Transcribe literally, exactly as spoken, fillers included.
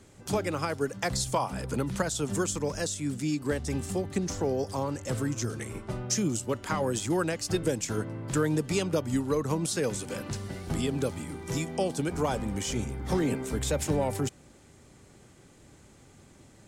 Plug-in hybrid X five, an impressive, versatile S U V granting full control on every journey. Choose what powers your next adventure during the B M W Road Home Sales Event. B M W, the ultimate driving machine. Hurry in for exceptional offers.